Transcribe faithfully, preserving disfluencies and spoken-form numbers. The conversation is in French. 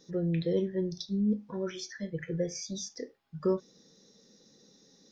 L'album de Elven King enregistré avec le bassiste Gordon.